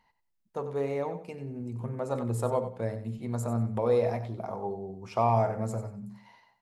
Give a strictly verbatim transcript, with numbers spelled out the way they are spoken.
طب ممكن يكون مثلا بسبب ان في مثلا بواقي اكل او شعر مثلا،